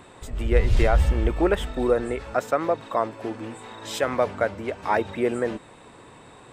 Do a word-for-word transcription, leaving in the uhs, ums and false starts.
दिया इतिहास। Nicholas Pooran ने असंभव काम को भी संभव कर दिया। आई पी एल में